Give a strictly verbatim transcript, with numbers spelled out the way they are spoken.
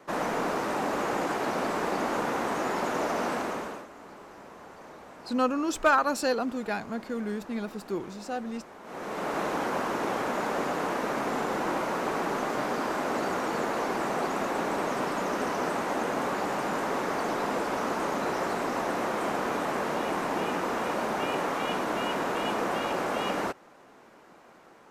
Så når du nu spørger dig selv, om du er i gang med at købe løsning eller forståelse, så er vi lige...